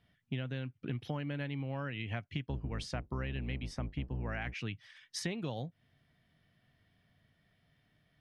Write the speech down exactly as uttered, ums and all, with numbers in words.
you know, the employment anymore. You have people who are separated, maybe some people who are actually single.